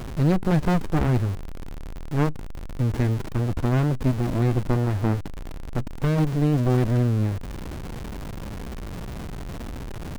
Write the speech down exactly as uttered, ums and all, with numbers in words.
and yet my thoughts were idle, not intent on the calamity that weighed upon my heart, but idly loitering near.